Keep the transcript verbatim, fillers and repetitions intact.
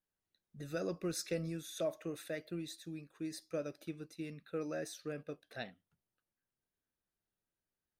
Developers can use software factories to increase productivity and incur less ramp-up time.